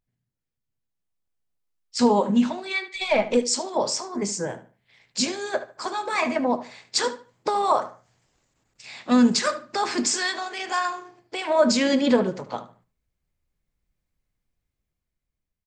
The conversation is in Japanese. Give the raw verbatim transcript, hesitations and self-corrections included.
そう、日本円で、え、そう、そうです。じゅう、この前でも、ちょっと、うん、ちょっと普通の値段でもじゅうにドルとか。